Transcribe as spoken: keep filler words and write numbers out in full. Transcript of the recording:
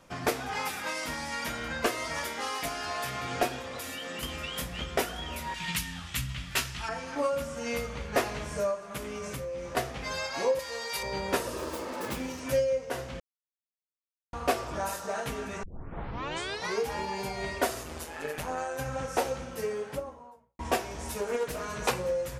I was in nights of Riesling, oh oh oh, Riesling, that I live in, yeah, then all of a sudden they go, servants were